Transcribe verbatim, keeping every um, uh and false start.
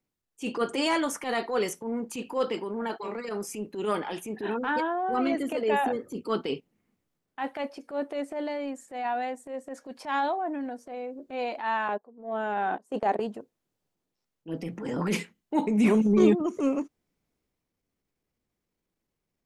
chicotea los caracoles con un chicote, con una correa, un cinturón. Al cinturón Ay, antiguamente es que se le acá, decía chicote. acá chicote se le dice a veces he escuchado, bueno, no sé, eh, a, como a cigarrillo. No te puedo creer. Ay, Dios mío.